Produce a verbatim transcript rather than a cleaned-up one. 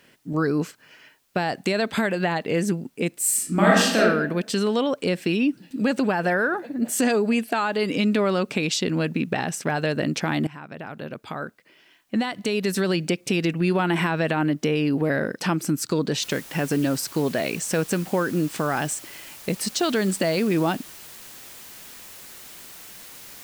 roof. But the other part of that is it's March third, which is a little iffy with weather. And so we thought an indoor location would be best rather than trying to have it out at a park. And that date is really dictated. We want to have it on a day where Thompson School District has a no school day. So it's important for us. It's a Children's Day. We want